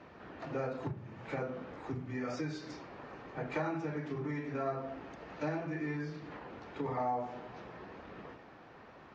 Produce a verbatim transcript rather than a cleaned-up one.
that could, could, could be assist a country to reach that end is to have